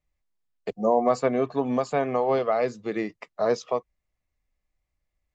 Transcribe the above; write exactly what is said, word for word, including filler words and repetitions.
ان هو مثلا يطلب مثلا ان هو يبقى عايز بريك، عايز فتره.